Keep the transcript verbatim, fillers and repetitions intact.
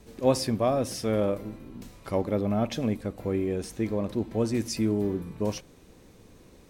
Osim vas, kao gradonačelnika koji je stigao na tu poziciju, došlo